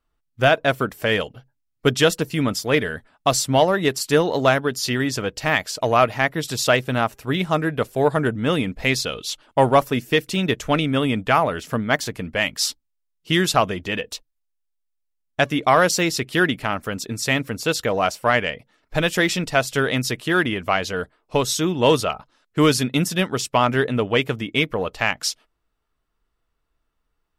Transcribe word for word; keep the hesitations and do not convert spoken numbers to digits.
That effort failed. But just a few months later, a smaller yet still elaborate series of attacks allowed hackers to siphon off three hundred to four hundred million pesos, or roughly fifteen to twenty million dollars from Mexican banks. Here's how they did it. At the R S A Security Conference in San Francisco last Friday, penetration tester and security advisor Josu Loza, who was an incident responder in the wake of the April attacks,